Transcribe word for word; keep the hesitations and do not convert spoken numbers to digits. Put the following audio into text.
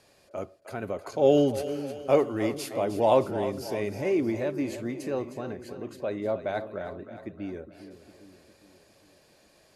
a kind of a cold outreach by Walgreens saying, hey, we have these retail clinics. It looks by your background that you could be a